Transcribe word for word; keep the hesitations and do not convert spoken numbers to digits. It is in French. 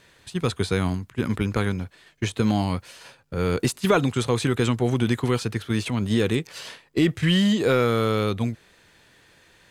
Aussi parce que c'est en pleine période justement euh, estivale, donc ce sera aussi l'occasion pour vous de découvrir cette exposition et d'y aller. Et puis, euh, donc...